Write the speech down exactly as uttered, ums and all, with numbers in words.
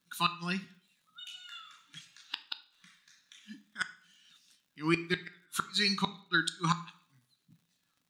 finally. You either freezing cold or too hot.